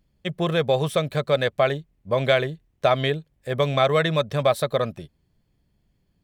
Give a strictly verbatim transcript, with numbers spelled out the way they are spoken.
ମଣିପୁରରେ ବହୁ ସଂଖ୍ୟକ ନେପାଳୀ, ବଙ୍ଗାଳୀ, ତାମିଲ ଏବଂ ମାରୱାଡ଼ି ମଧ୍ୟ ବାସ କରନ୍ତି ।